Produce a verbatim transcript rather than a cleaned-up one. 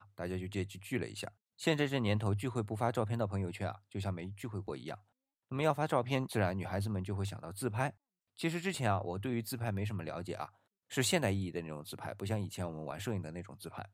大家就借机聚了一下。现在这年头，聚会不发照片到朋友圈啊，就像没聚会过一样。那么要发照片，自然女孩子们就会想到自拍。其实之前啊，我对于自拍没什么了解啊，是现代意义的那种自拍，不像以前我们玩摄影的那种自拍。